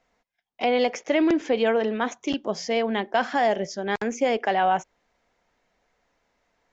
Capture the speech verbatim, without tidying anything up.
En el extremo inferior del mástil posee una caja de resonancia de calabaza.